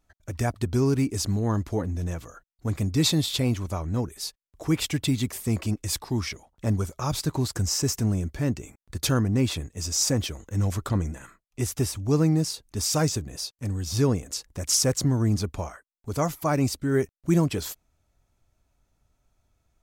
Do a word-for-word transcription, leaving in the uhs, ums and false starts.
Adaptability is more important than ever. When conditions change without notice, quick strategic thinking is crucial. And with obstacles consistently impending, determination is essential in overcoming them. It's this willingness, decisiveness, and resilience that sets Marines apart. With our fighting spirit, we don't just